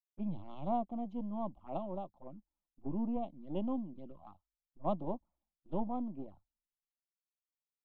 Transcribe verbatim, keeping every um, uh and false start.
ᱤᱧ ᱦᱟᱦᱟᱲᱟ ᱟᱠᱟᱱᱟ ᱡᱮ ᱱᱚᱣᱟ ᱵᱷᱟᱲᱟ ᱚᱲᱟᱜ ᱠᱷᱚᱱ ᱵᱩᱨᱩ ᱨᱮᱭᱟᱜ ᱧᱮᱱᱮᱞᱚᱢ ᱧᱮᱞᱚᱜᱼᱟ᱾ ᱱᱚᱣᱟ ᱫᱚ ᱞᱚᱵᱟᱱ ᱜᱮᱭᱟ᱾